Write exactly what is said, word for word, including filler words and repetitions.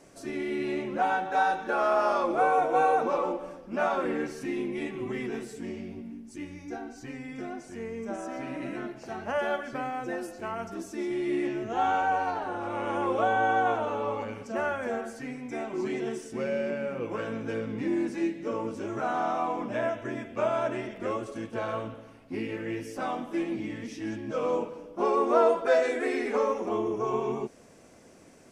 Sing, da, da, da, whoa, whoa, whoa. Now you're singing with a swing. Sing, sing, sing, sing. Everybody start to sing. Ah, whoa. Now you're singing with a swing. Well, when the music goes around, everybody goes to town. Here is something you should know. Ho, ho, baby, ho, ho, ho.